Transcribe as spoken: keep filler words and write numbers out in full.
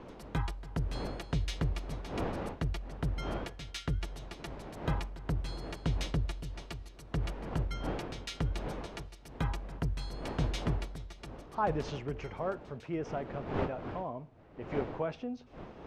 Hi, this is Richard Hart from P S I Company dot com. If you have questions,